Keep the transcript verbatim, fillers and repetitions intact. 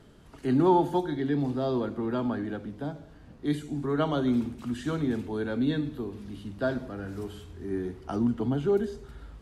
El nuevo enfoque que le hemos dado al programa Ibirapitá es un programa de inclusión y de empoderamiento digital para los eh, adultos mayores,